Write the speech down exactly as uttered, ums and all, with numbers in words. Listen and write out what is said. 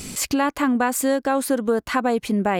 सिख्ला थांबासो गावसोरबो थाबायफिनबाय।